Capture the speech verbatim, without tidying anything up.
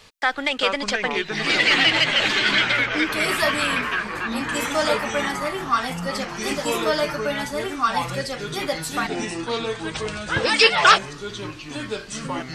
కాకుండా ఇంకేదైనా చెప్పండి. నేను తీసుకోలేకపోయినా సరే హానెస్ట్ గా చెప్తే నేను తీసుకోలేకపోయినా సరే హానెస్ట్ గా చెప్తే దట్స్ ఫైన్.